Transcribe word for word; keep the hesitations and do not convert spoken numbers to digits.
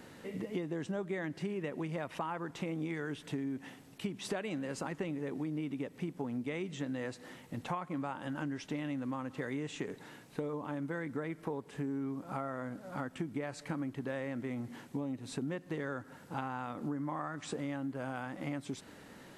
there's no guarantee that we have five or ten years to keep studying this. I think that we need to get people engaged in this and talking about and understanding the monetary issue. So I am very grateful to our, our two guests coming today and being willing to submit their uh, remarks and uh, answers.